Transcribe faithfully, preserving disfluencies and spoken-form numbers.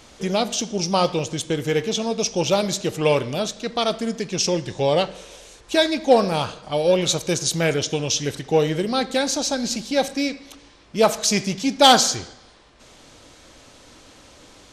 την αύξηση κουρσμάτων στις περιφερειακές ενότητες Κοζάνης και Φλόρινας και παρατηρείται και σε όλη τη χώρα. Ποια είναι η εικόνα όλες αυτές τις μέρες στο νοσηλευτικό ίδρυμα και αν σας ανησυχεί αυτή η αυξητική τάση?